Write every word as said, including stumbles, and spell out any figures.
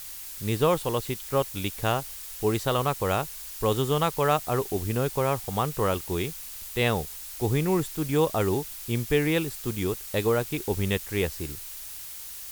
নিজৰ চলচ্চিত্ৰত লিখা, পৰিচালনা কৰা, প্ৰযোজনা কৰা আৰু অভিনয় কৰাৰ সমান্তৰালকৈ তেওঁ কোহিনুৰ ষ্টুডিঅ' আৰু ইম্পেৰিয়েল ষ্টুডিঅ'ত এগৰাকী অভিনেত্ৰী আছিল।